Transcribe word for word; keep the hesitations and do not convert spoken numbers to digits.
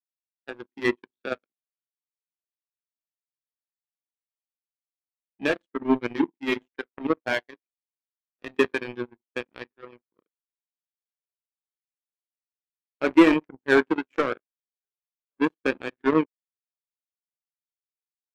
has a pH of seven. Next, remove a new pH strip from the package and dip it into the spent nitrogen fluid. Again, compared to the chart, this spent nitrogen